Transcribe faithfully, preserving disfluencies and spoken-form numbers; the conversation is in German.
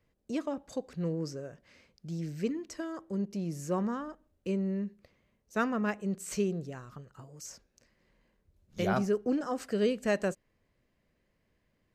Ihrer Prognose die Winter und die Sommer in, sagen wir mal, in zehn Jahren aus? Denn ja. diese Unaufgeregtheit, das